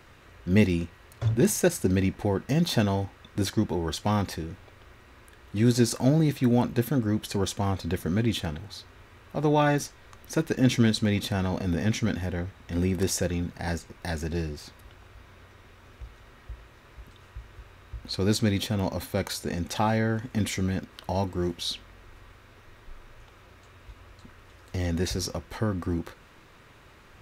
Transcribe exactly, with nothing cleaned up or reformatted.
MIDI. This sets the MIDI port and channel this group will respond to. Use this only if you want different groups to respond to different MIDI channels. Otherwise, set the instrument's MIDI channel in the instrument header and leave this setting as, as it is. So this MIDI channel affects the entire instrument, all groups. And this is a per group